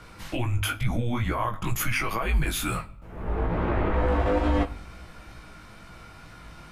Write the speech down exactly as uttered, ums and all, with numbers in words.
Und die hohe Jagd- und Fischereimesse.